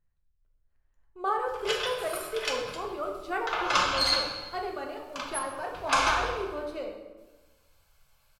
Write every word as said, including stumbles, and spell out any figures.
મારો cryptocurrency portfolio ઝડપથી વધ્યો છે અને મને ઊંચાઈ પર પહોંચાડી દીધો છે.